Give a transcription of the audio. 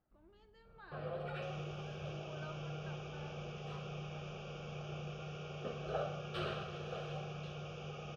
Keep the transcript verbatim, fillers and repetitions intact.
ก็ไม่ได้หมายดูแล้วมันกลับมา